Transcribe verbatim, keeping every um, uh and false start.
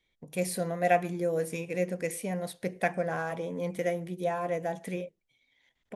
che sono meravigliosi, credo che siano spettacolari, niente da invidiare ad altri